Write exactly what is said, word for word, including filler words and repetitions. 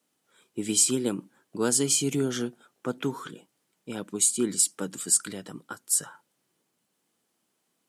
Весельем глаза Сережи потухли и опустились под взглядом отца.